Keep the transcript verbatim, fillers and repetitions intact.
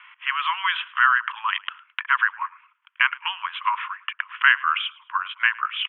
He was always very polite to everyone, and always offering to do favors for his neighbors.